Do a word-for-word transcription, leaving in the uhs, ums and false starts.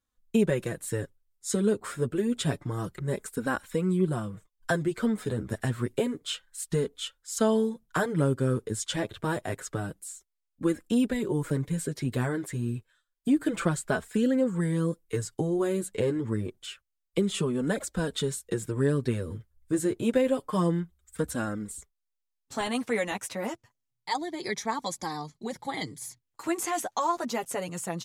eBay gets it. So look for the blue check mark next to that thing you love and be confident that every inch, stitch, sole, and logo is checked by experts. With eBay Authenticity Guarantee, you can trust that feeling of real is always in reach. Ensure your next purchase is the real deal. Visit ebay dot com for terms. Planning for your next trip? Elevate your travel style with Quince. Quince has all the jet-setting essentials